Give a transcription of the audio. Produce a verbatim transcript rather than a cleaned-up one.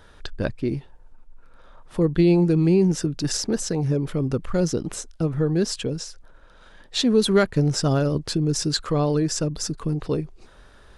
to Becky for being the means of dismissing him from the presence of her mistress, she was reconciled to Missus Crawley subsequently.